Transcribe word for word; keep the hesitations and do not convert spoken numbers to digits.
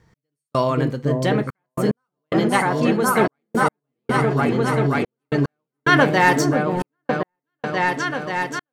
gone, and that the Democrats and that he was the right, he was the right. None of that. None of that. None of that.